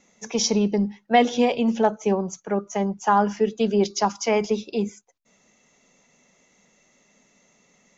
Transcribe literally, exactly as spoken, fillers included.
geschrieben, welche Inflationsprozentzahl für die Wirtschaft schädlich ist.